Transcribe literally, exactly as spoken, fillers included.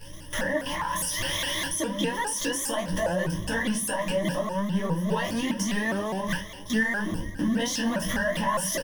Prayer-cast. So give us just like the thirty second overview of what you do, your mission with Prayer-cast.